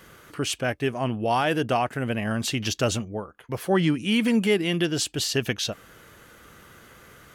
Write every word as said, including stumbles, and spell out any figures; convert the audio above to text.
perspective on why the doctrine of inerrancy just doesn't work before you even get into the specifics of it.